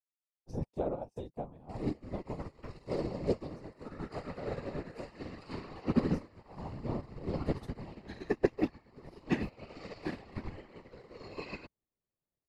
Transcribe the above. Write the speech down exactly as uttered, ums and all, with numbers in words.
Entonces, claro, acerca mejor la cosa.